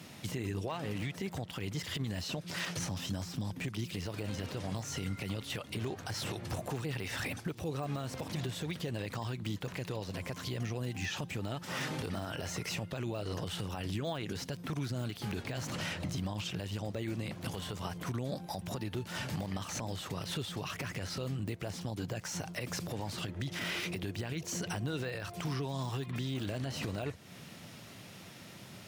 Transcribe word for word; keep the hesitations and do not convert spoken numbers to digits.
des droits et lutter contre les discriminations. Sans financement public, les organisateurs ont lancé une cagnotte sur Hello Asso pour couvrir les frais. Le programme sportif de ce week-end avec en rugby top quatorze, la quatrième journée du championnat. Demain, la section paloise recevra Lyon et le Stade Toulousain, l'équipe de Castres. Dimanche, l'Aviron Bayonnais recevra Toulon. En Pro D deux, Mont-de-Marsan reçoit ce soir Carcassonne. Déplacement de Dax à Aix-Provence Rugby et de Biarritz à Nevers. Toujours en rugby, la nationale.